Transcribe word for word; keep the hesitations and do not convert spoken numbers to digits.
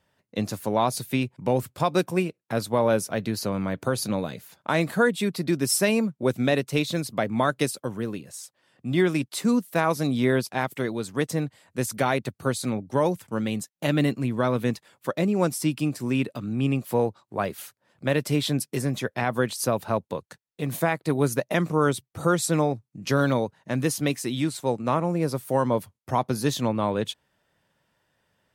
into philosophy, both publicly as well as I do so in my personal life. I encourage you to do the same with Meditations by Marcus Aurelius. Nearly two thousand years after it was written, this guide to personal growth remains eminently relevant for anyone seeking to lead a meaningful life. Meditations isn't your average self-help book. In fact, it was the emperor's personal journal, and this makes it useful not only as a form of propositional knowledge,